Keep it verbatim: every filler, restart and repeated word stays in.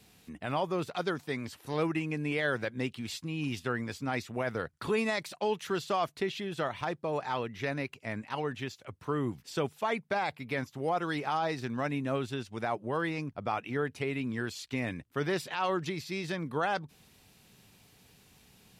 and all those other things floating in the air that make you sneeze during this nice weather. Kleenex Ultra Soft Tissues are hypoallergenic and allergist approved. So fight back against watery eyes and runny noses without worrying about irritating your skin. For this allergy season, grab